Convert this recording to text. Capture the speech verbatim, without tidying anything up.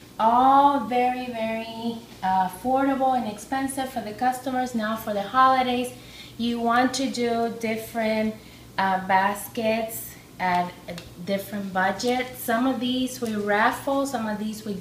all very, very uh, affordable and inexpensive for the customers. Now for the holidays, you want to do different uh, baskets at a different budget. Some of these we raffle, some of these we